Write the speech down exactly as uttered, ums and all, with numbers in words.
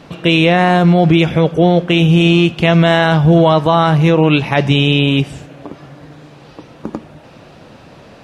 القيام بحقوقه كما هو ظاهر الحديث.